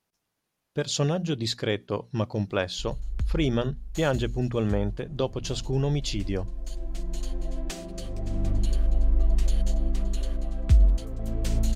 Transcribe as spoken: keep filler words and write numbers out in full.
Personaggio discreto ma complesso, Freeman piange puntualmente dopo ciascun omicidio.